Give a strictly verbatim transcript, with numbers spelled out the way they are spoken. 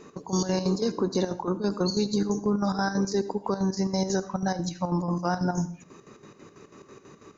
ku murenge kugera ku rwego rw'igihugu no hanze kuko nzi neza ko nta gihombo mvanamo